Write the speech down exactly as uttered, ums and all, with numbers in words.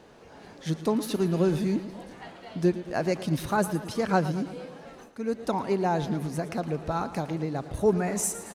Je tombe sur une revue de, avec une phrase de Pierre Rabhi, que le temps et l'âge ne vous accablent pas, car il est la promesse